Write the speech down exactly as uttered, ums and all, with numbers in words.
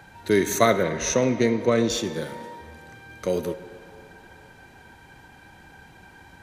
对发展双边关系的高度。